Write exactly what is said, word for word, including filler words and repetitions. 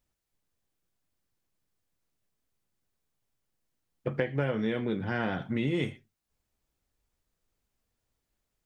สเปคได้แบบนี้หมื่นห้ามี